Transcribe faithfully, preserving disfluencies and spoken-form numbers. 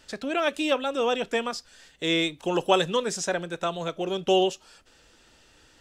Se estuvieron aquí hablando de varios temas eh, con los cuales no necesariamente estábamos de acuerdo en todos.